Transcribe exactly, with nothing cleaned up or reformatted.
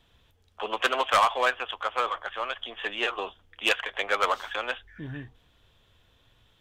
pues no tenemos trabajo, váyanse a su casa de vacaciones, quince días, los días que tengas de vacaciones. Uh-huh.